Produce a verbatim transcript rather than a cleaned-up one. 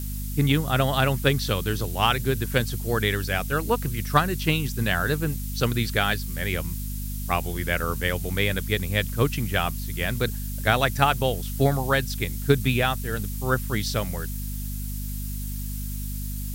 Can you? I don't I don't think so. There's a lot of good defensive coordinators out there. Look, if you're trying to change the narrative, and some of these guys, many of them probably that are available, may end up getting head coaching jobs again, but a guy like Todd Bowles, former Redskin, could be out there in the periphery somewhere